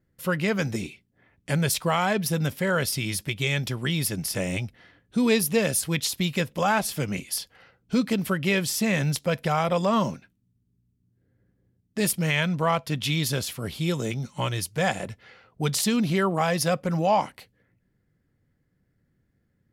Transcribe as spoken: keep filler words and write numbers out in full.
forgiven thee. And the scribes and the Pharisees began to reason, saying, Who is this which speaketh blasphemies? Who can forgive sins but God alone? This man, brought to Jesus for healing on his bed, would soon here rise up and walk.